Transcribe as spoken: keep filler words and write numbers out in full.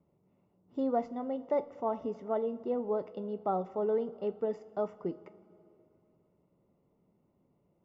He was nominated for his volunteer work in Nepal following April's earthquake.